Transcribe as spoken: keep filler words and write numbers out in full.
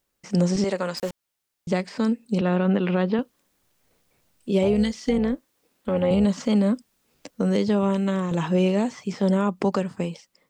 no sé si la conoces, Jackson y el ladrón del rayo. Y hay una escena, bueno, hay una escena donde ellos van a Las Vegas y sonaba Poker Face.